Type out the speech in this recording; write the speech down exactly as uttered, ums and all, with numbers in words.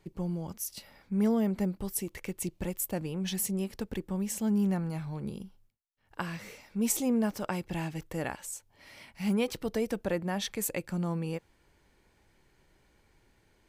pomôcť. Milujem ten pocit, keď si predstavím, že si niekto pri pomyslení na mňa honí. Ach, myslím na to aj práve teraz. Hneď po tejto prednáške z ekonómie